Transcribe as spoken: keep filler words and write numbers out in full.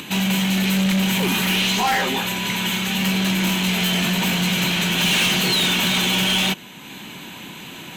Fireworks.